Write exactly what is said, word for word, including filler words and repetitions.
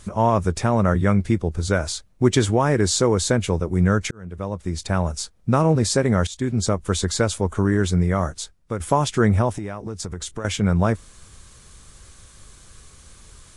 awe of the talent our young people possess, which is why it is so essential that we nurture and develop these talents, not only setting our students up for successful careers in the arts, but fostering healthy outlets of expression and life.